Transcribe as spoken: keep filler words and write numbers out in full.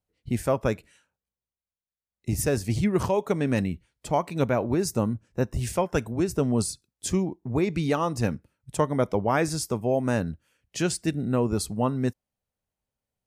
He felt like, he says, V'hi rechoka mimeni, talking about wisdom, that he felt like wisdom was too, way beyond him. We're talking about the wisest of all men, just didn't know this one mitzvah.